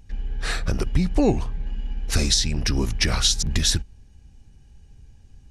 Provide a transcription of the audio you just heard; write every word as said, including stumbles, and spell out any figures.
And the people, they seem to have just disappeared.